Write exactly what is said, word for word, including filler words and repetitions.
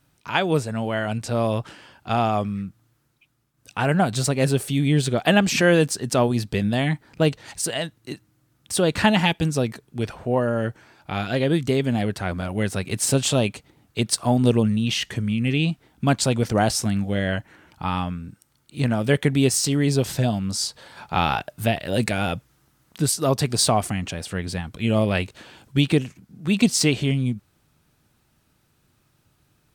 I wasn't aware until, um, I don't know, just like as a few years ago. And I'm sure it's it's always been there. Like, so it, so it kind of happens like with horror. Uh, like I believe Dave and I were talking about it, where it's like it's such like its own little niche community, much like with wrestling, where um, you know, there could be a series of films uh, that like uh, this. I'll take the Saw franchise for example. You know, like we could we could sit here and you.